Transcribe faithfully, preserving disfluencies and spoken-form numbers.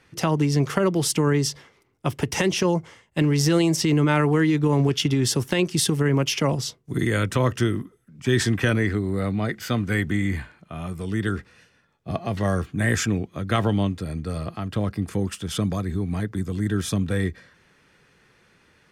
tell these incredible stories of potential and resiliency no matter where you go and what you do. So thank you so very much, Charles. We uh, talked to Jason Kenney, who uh, might someday be uh, the leader uh, of our national uh, government, and uh, I'm talking, folks, to somebody who might be the leader someday